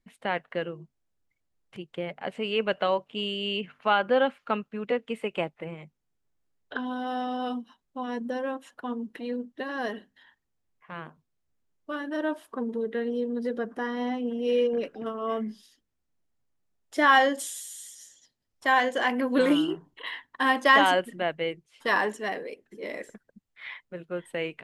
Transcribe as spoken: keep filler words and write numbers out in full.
Start करूं? ठीक है, अच्छा ये बताओ कि फादर ऑफ कंप्यूटर किसे कहते हैं? Father of computer. हाँ। फादर ऑफ कंप्यूटर ये मुझे पता है, ये चार्ल्स। चार्ल्स आगे भूल गई। हाँ, अ, Charles. Charles Babbage. Charles Babbage, yes. बिल्कुल सही